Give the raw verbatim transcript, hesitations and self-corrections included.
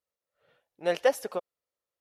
Nel test